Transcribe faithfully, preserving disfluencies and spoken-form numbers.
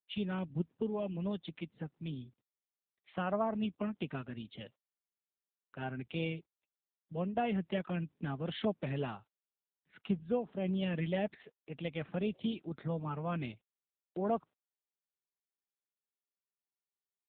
પક્ષીના ભૂતપૂર્વ મનોચિકિત્સકની સારવારની પણ ટીકા કરી છે, કારણ કે બોન્ડાઈ હત્યાકાંડના વર્ષો પહેલા સ્કિઝોફ્રેનિયા રિલેપ્સ એટલે કે ફરીથી ઉથલો મારવાને ઓળખ